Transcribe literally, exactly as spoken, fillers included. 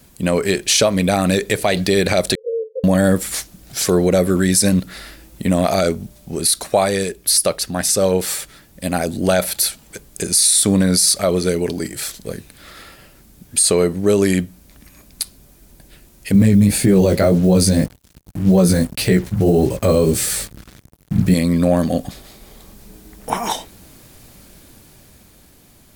you know, it shut me down. If I did have to go somewhere f- for whatever reason, you know, I was quiet, stuck to myself, and I left as soon as I was able to leave. Like, so it really, it made me feel like I wasn't, wasn't capable of being normal. Wow.